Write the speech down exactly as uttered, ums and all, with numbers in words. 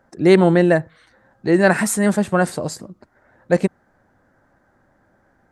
ليه ممله؟ لان انا حاسس ان هي ما فيهاش منافسه اصلا. لكن